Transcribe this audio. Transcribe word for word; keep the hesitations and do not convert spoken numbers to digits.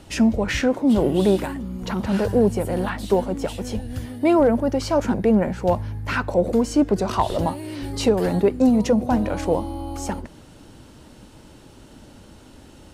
生活失控的无力感常常被误解为懒惰和矫情。没有人会对哮喘病人说大口呼吸不就好了吗？却有人对抑郁症患者说想